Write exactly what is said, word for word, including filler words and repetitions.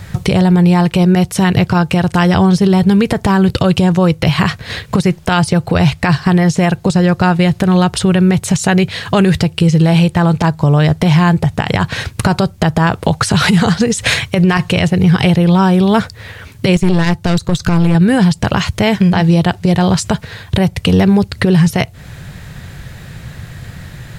elämän jälkeen metsään ekaa kertaa ja on silleen, että no mitä täällä nyt oikein voi tehdä, kun sitten taas joku ehkä hänen serkkusa, joka on viettänyt lapsuuden metsässä, niin on yhtäkkiä silleen, hei täällä on tää kolo ja tehdään tätä ja katot tätä oksaa ja siis, että näkee sen ihan eri lailla. Ei sillä, että olisi koskaan liian myöhäistä lähteä mm. tai viedä, viedä lasta retkille, mutta kyllähän se